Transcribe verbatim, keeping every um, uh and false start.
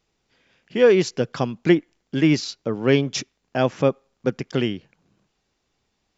Here is the complete list arranged alphabetically.